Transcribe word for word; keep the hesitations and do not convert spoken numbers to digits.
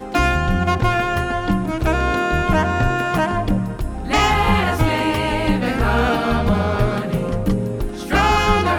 Let us live in harmony, stronger